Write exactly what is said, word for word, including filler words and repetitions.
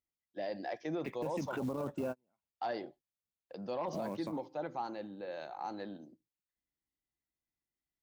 لان اكيد تكتسب الدراسه خبرات مختلفه. يعني. ايوه، الدراسه اه اكيد صح. مختلفه عن ال عن ال